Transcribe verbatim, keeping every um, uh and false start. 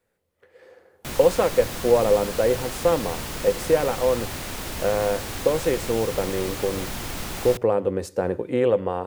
Osakepuolella on tätä ihan sama. Et siellä on ää, tosi suurta niin kun, kuplaantumista ja niin kun ilmaa